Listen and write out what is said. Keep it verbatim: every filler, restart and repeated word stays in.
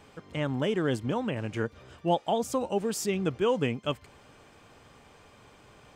and later as mill manager, while also overseeing the building of